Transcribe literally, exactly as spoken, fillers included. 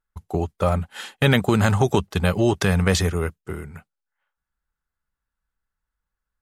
kuuttaan, ennen kuin hän hukutti ne uuteen vesiryöppyyn.